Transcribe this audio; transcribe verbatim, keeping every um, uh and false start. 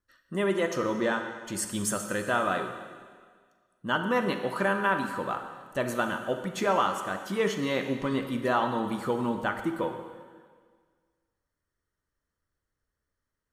Nevedia, čo robia, či s kým sa stretávajú. Nadmerne ochranná výchova, tzv. Opičia láska, tiež nie je úplne ideálnou výchovnou taktikou.